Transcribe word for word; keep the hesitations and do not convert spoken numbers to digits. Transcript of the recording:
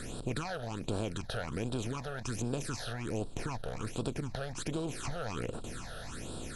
What I want to have determined is whether it is necessary or proper for the complaints to go forward.